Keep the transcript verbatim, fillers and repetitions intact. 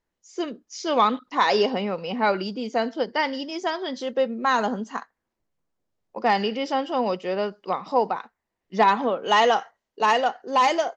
四四王塔也很有名，还有离地三寸，但离地三寸其实被骂得很惨。我感觉离地三寸，我觉得往后吧。然后来了来了来了